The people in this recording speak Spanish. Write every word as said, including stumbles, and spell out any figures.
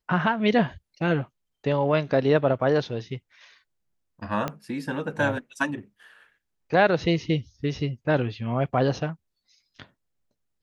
Ajá, mira, claro. Tengo buena calidad para payaso, decir. Ajá, sí, se nota, está en Claro. la sangre. Claro, sí, sí, sí, sí, claro. Si mi mamá es payasa.